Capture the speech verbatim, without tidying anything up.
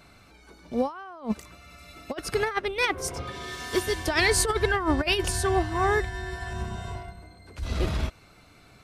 Wow. What's gonna happen next? Is the dinosaur gonna rage so hard?